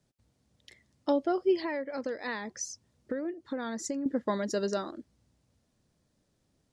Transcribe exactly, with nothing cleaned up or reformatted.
Although he hired other acts, Bruant put on a singing performance of his own.